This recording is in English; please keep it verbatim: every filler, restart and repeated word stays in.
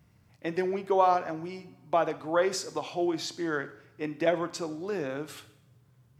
And then we go out and we, by the grace of the Holy Spirit, endeavor to live